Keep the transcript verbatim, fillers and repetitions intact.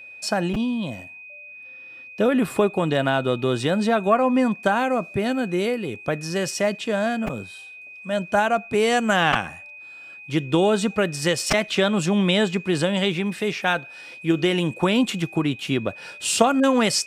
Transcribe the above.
essa linha. Então ele foi condenado a doze anos e agora aumentaram a pena dele para dezessete anos. Aumentaram a pena de doze para dezessete anos e um mês de prisão em regime fechado. E o delinquente de Curitiba só não está